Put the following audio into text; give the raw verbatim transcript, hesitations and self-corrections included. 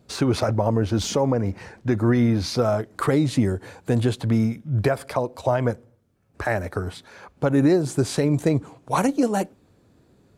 suicide bombers is so many degrees uh, crazier than just to be death cult climate panickers. But it is the same thing. Why don't you let